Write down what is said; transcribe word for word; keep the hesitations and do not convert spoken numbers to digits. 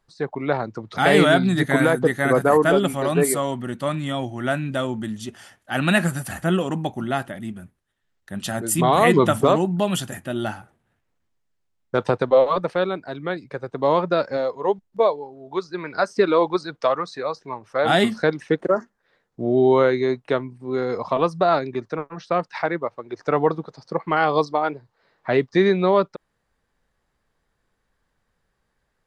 روسيا كلها، انت ايوه يا ابني، متخيل دي دي كلها كانت دي كانت تبقى دولة هتحتل فرنسا نموذجية. وبريطانيا وهولندا وبلجيكا. المانيا كانت هتحتل اوروبا كلها تقريبا، كانش ما هتسيب آه حته في بالظبط. اوروبا مش هتحتلها. كانت هتبقى واخدة فعلا ألمانيا، كانت هتبقى واخدة آه، أوروبا وجزء من آسيا اللي هو جزء بتاع روسيا أصلا، فاهم؟ اي. أنت متخيل الفكرة؟ وكان خلاص بقى انجلترا مش هتعرف تحاربها، فانجلترا برضو كانت هتروح معاها غصب عنها. هيبتدي ان هو